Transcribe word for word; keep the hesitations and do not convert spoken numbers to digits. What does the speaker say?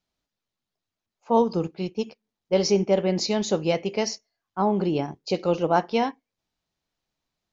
Fou dur crític de les intervencions soviètiques a Hongria, Txecoslovàquia.